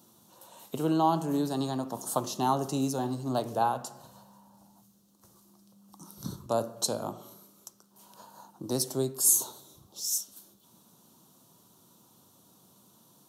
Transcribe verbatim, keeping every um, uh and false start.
It will not reduce any kind of functionalities or anything like that. But uh, these tweaks